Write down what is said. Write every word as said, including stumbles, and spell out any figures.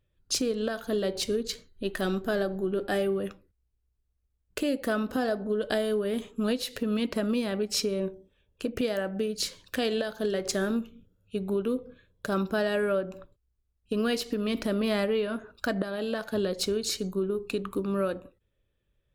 Cal lake lacuc i Kampala Gulu highway. Ki i Kampala Gulu highway ngwec pi mita mia abicel ki pyerabic ka ilake lacam i Gulu Kampala road. Ingwec pi mita mia aryo ka dok ilake lacuc i Gulu Kitgum road.